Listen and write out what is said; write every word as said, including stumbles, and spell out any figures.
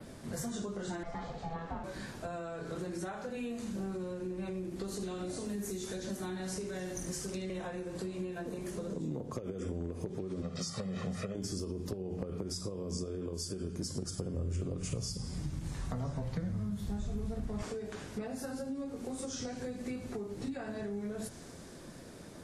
Samo še pod vprašanje. Uh, organizatorji, uh, ne vem, to so glavni osumljenci, kakšne znanja osebe v Sloveniji ali v tujini na tem področju? No, kaj več bomo lahko povedali na tiskovni konferenci, zagotovo pa je preiskava zajela osebe, ki smo jih spremljali že dalj časa. Hvala, Popte. Mene se zanima, kako so šle kaj te poti, a ne regularnosti.